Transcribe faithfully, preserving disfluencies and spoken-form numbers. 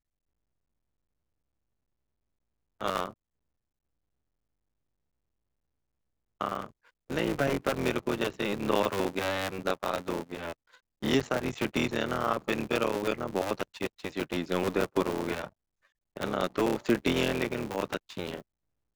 हाँ। हाँ, नहीं भाई पर मेरे को जैसे इंदौर हो गया, अहमदाबाद हो गया, ये सारी सिटीज़ है ना, आप इन पे रहोगे ना, बहुत अच्छी-अच्छी सिटीज़ हैं, उदयपुर हो गया, है ना? तो सिटी हैं लेकिन बहुत अच्छी हैं।